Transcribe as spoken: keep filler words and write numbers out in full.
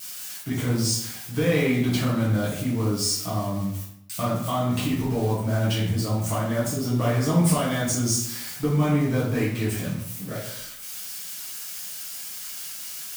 because they determined that he was um, un- incapable of managing his own finances, and by his own finances, the money that they give him. Right.